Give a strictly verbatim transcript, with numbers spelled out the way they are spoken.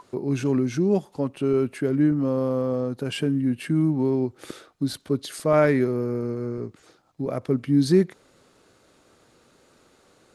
au jour le jour. Quand euh, tu allumes euh, ta chaîne YouTube ou, ou Spotify euh, ou Apple Music,